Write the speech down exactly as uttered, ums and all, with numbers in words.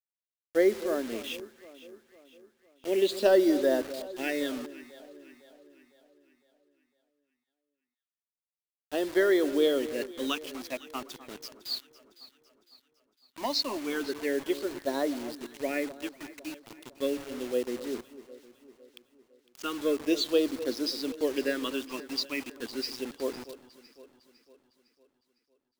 Pray for our nation. I want to just tell you that I am I am very aware that elections have consequences. I'm also aware that there are different values that drive different people to vote in the way they do. Some vote this way because this is important to them, others vote this way because this is important.